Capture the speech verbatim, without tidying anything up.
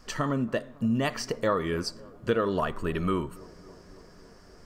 determine the next areas that are likely to move.